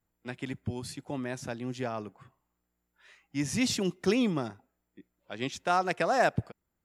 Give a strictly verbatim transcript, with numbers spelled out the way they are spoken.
naquele poço e começa ali um diálogo. Existe um clima, a gente está naquela época,